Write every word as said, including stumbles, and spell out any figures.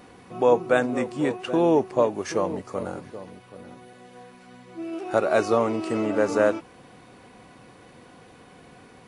با بندگی تو پاگشا می کنم. هر اذانی که می وزد